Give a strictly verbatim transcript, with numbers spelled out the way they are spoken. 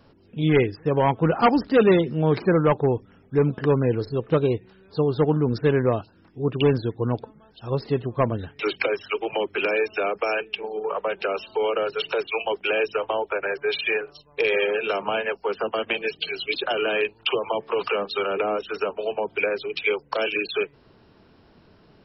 Yes, siyabonga kakhulu. Akusitshele ngohlelo lwakho lwemklomelo sizokuthoke sokulungiselelwa ukuthi kwenziwe khonokho. Akusithethe ukuhamba njani? Sesiqalisile ukumobilize abantu ama-diaspora, sesiqalisile ukumobilize ama-organizations eh lamanye for some ministries which align to ama-programs wona la sizama ukumobilize ukuthi-ke kuqaliswe